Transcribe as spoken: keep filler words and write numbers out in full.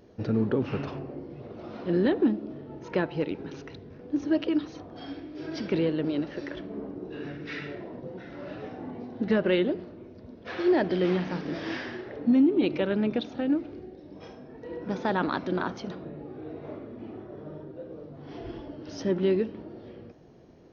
أنت نودو فتح لمن سكابير يمسكن زبقي ناس تقري لم ينفكر جابريل أنا أدلني ساعتين مني ميقرر نقر ساينور بسلام عدنا عتينا سبليغن